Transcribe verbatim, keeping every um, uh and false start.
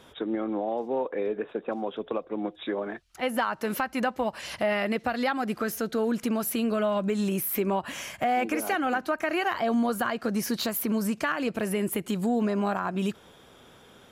il mio nuovo ed adesso siamo sotto la promozione. Esatto, infatti dopo eh, ne parliamo di questo tuo ultimo singolo bellissimo. Eh, Cristiano, la tua carriera è un mosaico di successi musicali e presenze tivù memorabili.